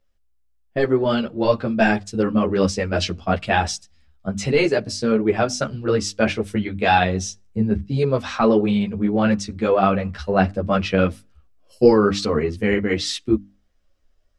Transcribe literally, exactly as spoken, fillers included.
Hey everyone, welcome back to the Remote Real Estate Investor Podcast. On today's episode, we have something really special for you guys. In the theme of Halloween, we wanted to go out and collect a bunch of horror stories, very, very spooky